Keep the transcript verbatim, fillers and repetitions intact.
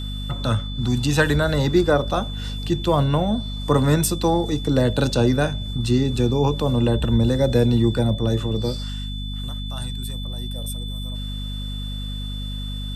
दूजी साइड इन्होंने यह भी करता कि तुहानू प्रोविंस तो एक लैटर चाहिए, जे जो तुहानू लैटर मिलेगा दैन यू कैन अपलाई फॉर द है ना, तां ही तुसीं अपलाई कर सकते हो।